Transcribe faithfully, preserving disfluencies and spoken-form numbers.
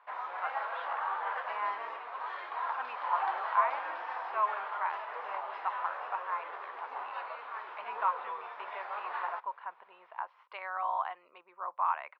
And let me tell you, I'm so impressed with the heart behind your company. I think often we think of these medical companies as sterile and maybe robotic,